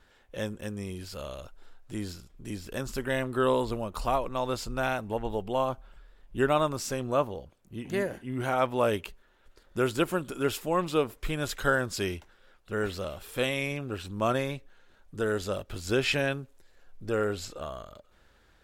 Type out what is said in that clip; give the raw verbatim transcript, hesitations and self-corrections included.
and and these uh, these these Instagram girls that want clout and all this and that and blah blah blah blah. You're not on the same level. You, yeah. You, you have like there's different there's forms of penis currency. There's uh, fame. There's money. There's a uh, position. There's uh,